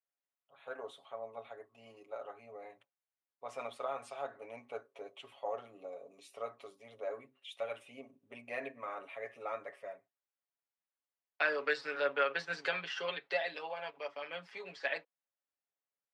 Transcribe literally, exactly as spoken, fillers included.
حلو، سبحان الله الحاجات دي لأ رهيبة يعني. بس أنا بصراحة أنصحك بإن أنت ت تشوف حوار ال الاستيراد والتصدير ده أوي، تشتغل فيه بالجانب مع الحاجات اللي عندك فعلًا. أيوه business ده بيبقى business جنب الشغل بتاعي اللي هو أنا بابقى فهمان فيه ومساعدني